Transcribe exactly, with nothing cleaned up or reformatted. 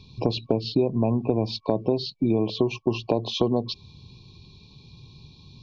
Aquesta espècie manca d'escates i els seus costats són extremadament curts.